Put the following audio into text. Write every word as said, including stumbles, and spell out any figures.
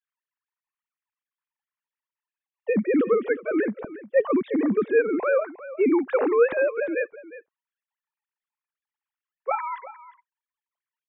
Entiendo perfectamente. El conocimiento se renueva y nunca uno deja de aprender.